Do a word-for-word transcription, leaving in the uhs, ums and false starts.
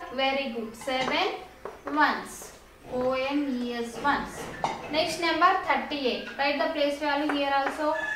Very good. seven ones. O N E S ones. Next number thirty-eight. Write the place value here also.